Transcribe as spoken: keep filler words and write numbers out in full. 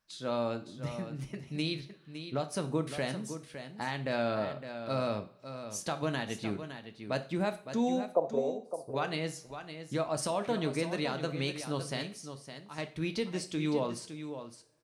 uh, need lots of good friends and uh, uh, uh, stubborn attitude. But you have but two you have complaints. One is one is your assault on Yogendra Yadav makes no sense. I had tweeted this to you also.